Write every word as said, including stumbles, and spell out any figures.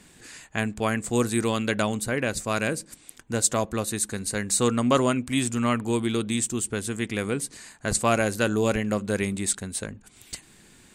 and zero point four zero on the downside as far as the stop loss is concerned. So number one, please do not go below these two specific levels as far as the lower end of the range is concerned.